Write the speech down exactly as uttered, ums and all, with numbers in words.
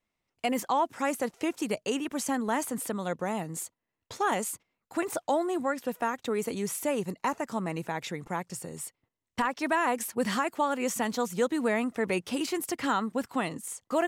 And is all priced at fifty to eighty percent less than similar brands. Plus, Quince only works with factories that use safe and ethical manufacturing practices. Pack your bags with high-quality essentials you'll be wearing for vacations to come with Quince. Go to